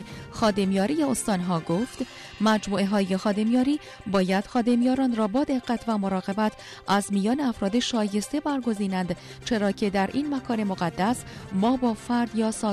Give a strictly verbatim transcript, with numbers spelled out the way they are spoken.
خادمیاری استانها گفت مجموعه های خادمیاری باید خادمیاران را با دقت و مراقبت از میان افراد شایسته برگزینند، چرا که در این مکان مقدس ما با فرد یا